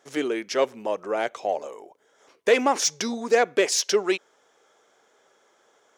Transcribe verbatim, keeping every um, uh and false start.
village of Mudrak Hollow. They must do their best to reach